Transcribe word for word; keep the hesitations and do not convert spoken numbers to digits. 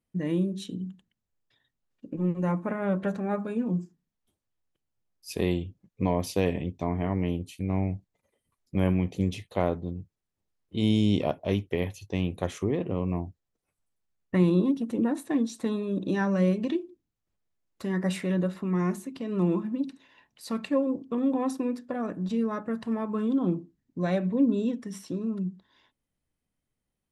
dente. Não dá pra, pra tomar banho, não. Sei. Nossa, é. Então realmente não, não é muito indicado, né? E a- aí perto tem cachoeira ou não? Tem, aqui tem bastante. Tem em Alegre, tem a Cachoeira da Fumaça, que é enorme. Só que eu, eu não gosto muito pra, de ir lá para tomar banho, não. Lá é bonito, assim.